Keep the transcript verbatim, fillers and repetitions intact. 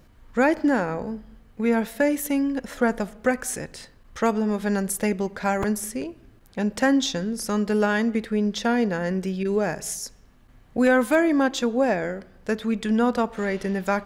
Right now, we are facing a threat of Brexit, problem of an unstable currency, and tensions on the line between China and the U S. We are very much aware that we do not operate in a vacuum.